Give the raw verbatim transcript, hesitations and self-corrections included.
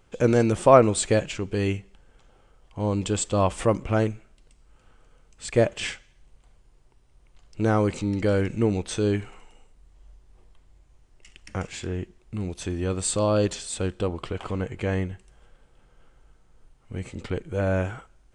And then the final sketch will be on just our front plane sketch. Now we can go normal two, actually normal to the other side, so double click on it again. We can click there